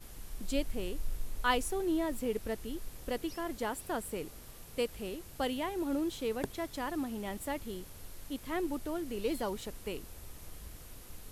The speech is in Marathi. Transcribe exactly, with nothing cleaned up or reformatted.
जेथे आयसोनियाझिडप्रती प्रतिकार जास्त असेल तेथे पर्याय म्हणून शेवटच्या चार महिन्यांसाठी इथॅम्बुटोल दिले जाऊ शकते.